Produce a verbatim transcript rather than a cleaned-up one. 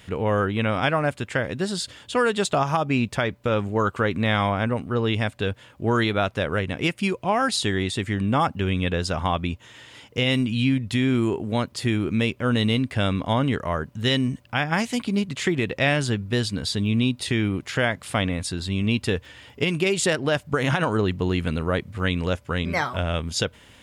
or, you know, I don't have to try. This is sort of just a hobby type of work right now. I don't really have to worry about that right now. If you are serious, if you're not doing it as a hobby, and you do want to make, earn an income on your art, then I, I think you need to treat it as a business, and you need to track finances, and you need to engage that left brain. I don't really believe in the right brain, left brain. No. Um, sep-